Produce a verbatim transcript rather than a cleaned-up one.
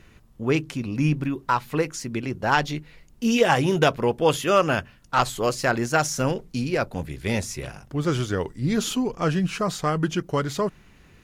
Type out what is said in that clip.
o equilíbrio, a flexibilidade e ainda proporciona a socialização e a convivência. Pois é, Gisele, isso a gente já sabe de cor e salteado.